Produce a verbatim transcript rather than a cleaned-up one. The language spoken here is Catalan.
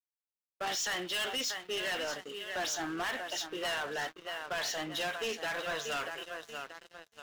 Per Sant Jordi, espiga d'ordi. Per Sant Marc, espiga de blat. Per Sant Jordi, garbes d'ordi.